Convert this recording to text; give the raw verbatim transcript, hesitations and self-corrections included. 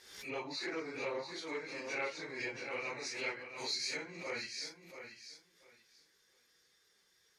La búsqueda de trabajo puede filtrarse mediante palabras clave, posición y país.